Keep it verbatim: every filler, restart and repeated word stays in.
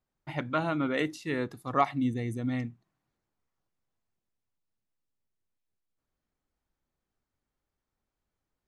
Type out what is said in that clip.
بحبها ما بقتش تفرحني زي زمان.